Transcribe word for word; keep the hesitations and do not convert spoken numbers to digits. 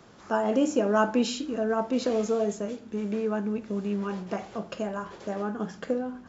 but at least your rubbish your rubbish also is like maybe one week only one bag okay lah that one okay lah